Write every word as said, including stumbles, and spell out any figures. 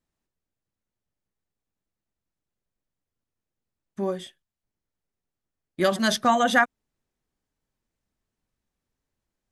Pois. E eles na escola já.